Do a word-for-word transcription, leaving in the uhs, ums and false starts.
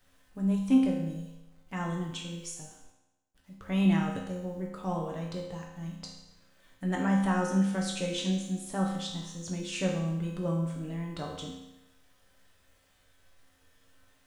When they think of me, Alan and Teresa, I pray now that they will recall what I did that night, and that my thousand frustrations and selfishnesses may shrivel and be blown from their indulgence.